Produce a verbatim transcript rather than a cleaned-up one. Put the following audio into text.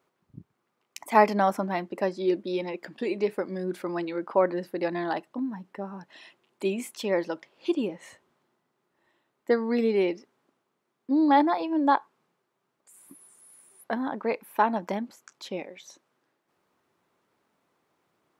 it's hard to know sometimes, because you'll be in a completely different mood from when you recorded this video and you're like, oh my god, these chairs looked hideous. They really did. Mm, I'm not even that, I'm not a great fan of Demp's chairs.